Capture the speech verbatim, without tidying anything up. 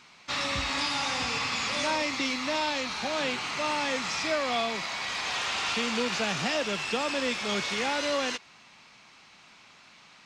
ninety-nine point five zero. She moves ahead of Dominique Moceanu and